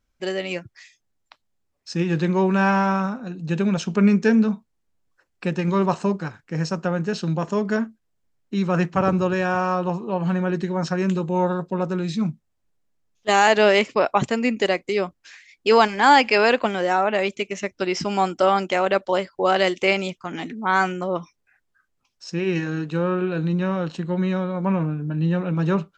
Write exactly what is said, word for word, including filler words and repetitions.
entretenido. Sí, yo tengo una, yo tengo una Super Nintendo que tengo el bazooka, que es exactamente eso, un bazooka, y vas disparándole a los, a los animalitos que van saliendo por, por la televisión. Claro, es ba- bastante interactivo. Y bueno, nada que ver con lo de ahora, viste que se actualizó un montón, que ahora podés jugar al tenis con el mando. Sí, eh, yo, el, el niño, el chico mío, bueno, el, el niño, el mayor,